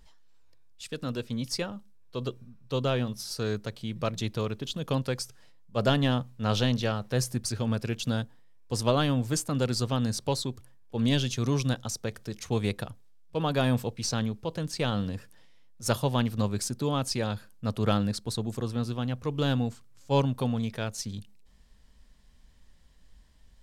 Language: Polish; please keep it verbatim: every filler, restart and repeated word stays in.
Świetna definicja. Do, dodając taki bardziej teoretyczny kontekst, badania, narzędzia, testy psychometryczne pozwalają w wystandaryzowany sposób pomierzyć różne aspekty człowieka. Pomagają w opisaniu potencjalnych zachowań w nowych sytuacjach, naturalnych sposobów rozwiązywania problemów, form komunikacji.